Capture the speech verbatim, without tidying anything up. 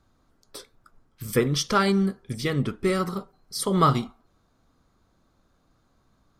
Weinstein vient de perdre son mari.